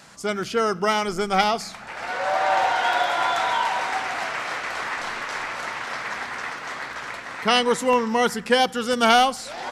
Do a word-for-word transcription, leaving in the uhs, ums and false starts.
Senator Sherrod Brown is in the House. Congresswoman Marcy Kaptur is in the House.